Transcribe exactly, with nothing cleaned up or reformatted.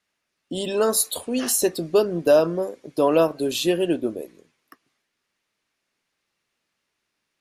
Il instruit cette bonne dame dans l'art de gérer le domaine.